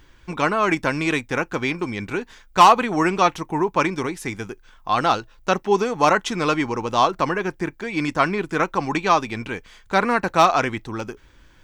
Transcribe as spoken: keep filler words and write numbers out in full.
கன அடி தண்ணீரை திறக்க வேண்டும் என்று காவிரி ஒழுங்காற்றுக்குழு பரிந்துரை செய்தது. ஆனால் தற்போது வறட்சி நிலவி வருவதால் தமிழகத்திற்கு இனி தண்ணீர் திறக்க முடியாது என்று கர்நாடகா அறிவித்துள்ளது.